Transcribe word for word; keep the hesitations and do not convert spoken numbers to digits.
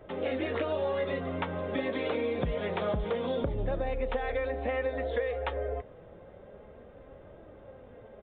If you go with it, baby, leave it on you. Step back and shy, girl, let's handle it straight.